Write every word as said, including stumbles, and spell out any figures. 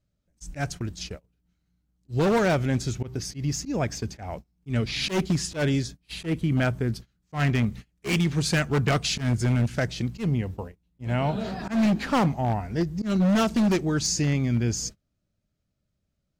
That's what it showed. Lower evidence is what the C D C likes to tout. You know, shaky studies, shaky methods, finding eighty percent reductions in infection. Give me a break, you know? I mean, come on. You know, nothing that we're seeing in this